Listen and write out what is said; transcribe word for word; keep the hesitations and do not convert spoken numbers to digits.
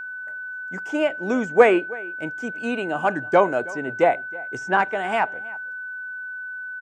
You can't lose weight and keep eating one hundred donuts in a day. It's not going to happen.